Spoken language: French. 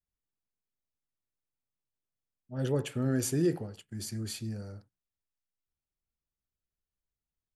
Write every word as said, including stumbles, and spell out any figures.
Ouais, je vois, tu peux même essayer, quoi. Tu peux essayer aussi. euh,